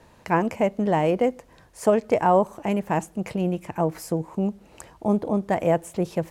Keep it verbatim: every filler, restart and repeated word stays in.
Krankheiten leidet, sollte auch eine Fastenklinik aufsuchen und unter ärztlicher